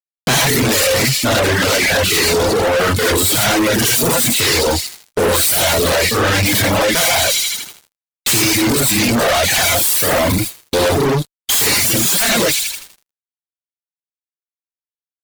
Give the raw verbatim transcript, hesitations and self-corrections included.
In this case, not everybody had cable, or there was a time when there wasn't cable, or satellite, or anything like that. T V was being broadcast from local stations to families.